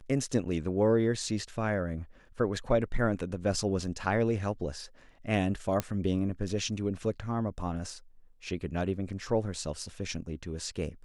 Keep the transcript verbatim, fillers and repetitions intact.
Instantly, the warriors ceased firing, for it was quite apparent that the vessel was entirely helpless, and, far from being in a position to inflict harm upon us, she could not even control herself sufficiently to escape.